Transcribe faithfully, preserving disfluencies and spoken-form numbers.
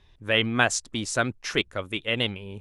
They must be some trick of the enemy.